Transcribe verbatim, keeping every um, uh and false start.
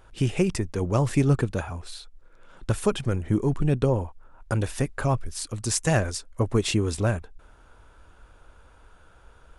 He hated the wealthy look of the house, the footman who opened the door, and the thick carpets of the stairs up which he was led.